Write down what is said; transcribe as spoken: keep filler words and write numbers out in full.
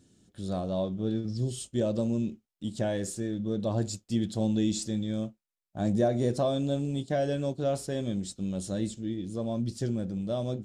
Güzeldi abi. Böyle Rus bir adamın hikayesi böyle daha ciddi bir tonda işleniyor. Yani diğer G T A oyunlarının hikayelerini o kadar sevmemiştim mesela. Hiçbir zaman bitirmedim de ama